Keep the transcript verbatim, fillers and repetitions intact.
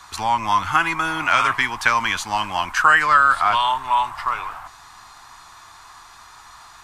It's long, long honeymoon. Uh, Other people tell me it's long, long trailer. It's I, long, long trailer.